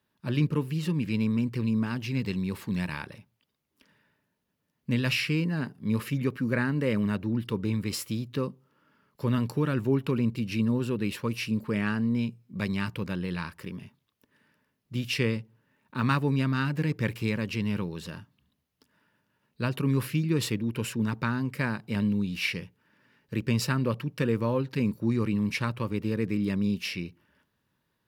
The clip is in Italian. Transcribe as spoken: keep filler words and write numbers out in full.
All'improvviso mi viene in mente un'immagine del mio funerale. Nella scena mio figlio più grande è un adulto ben vestito, con ancora il volto lentigginoso dei suoi cinque anni bagnato dalle lacrime. Dice: «Amavo mia madre perché era generosa». L'altro mio figlio è seduto su una panca e annuisce, ripensando a tutte le volte in cui ho rinunciato a vedere degli amici,